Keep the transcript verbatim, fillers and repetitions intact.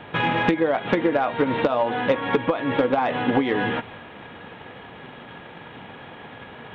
figure out, figure it out for themselves if the buttons are that weird.